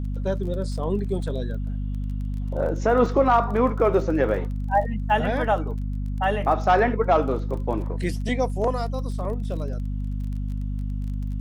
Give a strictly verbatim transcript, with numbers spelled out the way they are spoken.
है तो मेरा साउंड क्यों चला जाता है? सर उसको ना आप म्यूट कर दो संजय भाई, साइलेंट पे डाल दो, साइलेंट आप साइलेंट पे डाल दो उसको, फोन को। किसी का फोन आता तो साउंड चला जाता।